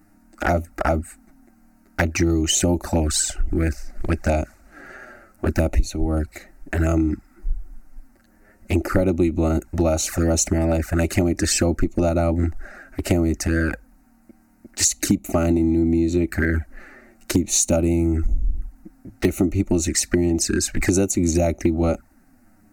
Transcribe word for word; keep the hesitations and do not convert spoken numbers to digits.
I've I've I drew so close with with that with that piece of work, and I'm incredibly blessed for the rest of my life, and I can't wait to show people that album. I can't wait to just keep finding new music or keep studying different people's experiences, because that's exactly what